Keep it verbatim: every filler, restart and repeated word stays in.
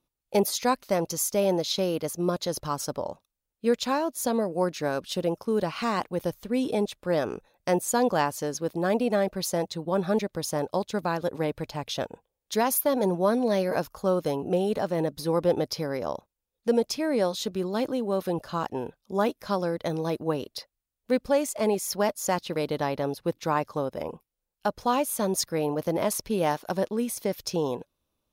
Instruct them to stay in the shade as much as possible. Your child's summer wardrobe should include a hat with a three inch brim and sunglasses with ninety-nine percent to one hundred percent ultraviolet ray protection. Dress them in one layer of clothing made of an absorbent material. The material should be lightly woven cotton, light-colored and lightweight. Replace any sweat-saturated items with dry clothing. Apply sunscreen with an S P F of at least fifteen.